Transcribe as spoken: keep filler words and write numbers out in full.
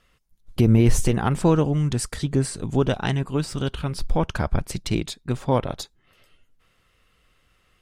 Gemäß den Anforderungen des Krieges wurde eine größere Transportkapazität gefordert.